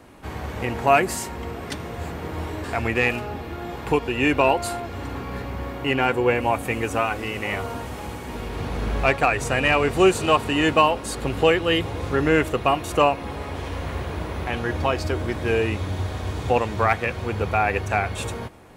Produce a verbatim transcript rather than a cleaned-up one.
in place, and we then put the U-bolts in over where my fingers are here now. Okay, so now we've loosened off the U-bolts completely, removed the bump stop, and replaced it with the bottom bracket with the bag attached.